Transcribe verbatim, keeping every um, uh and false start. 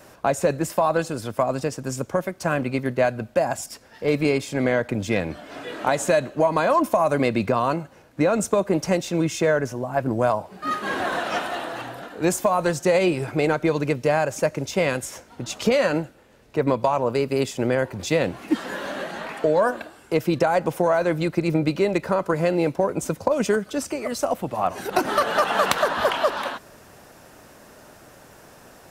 I said, this Father's, it was for Father's Day, I said, this is the perfect time to give your dad the best Aviation American gin. I said, while my own father may be gone, the unspoken tension we shared is alive and well. This Father's Day, you may not be able to give Dad a second chance, but you can give him a bottle of Aviation American gin. Or, if he died before either of you could even begin to comprehend the importance of closure, just get yourself a bottle.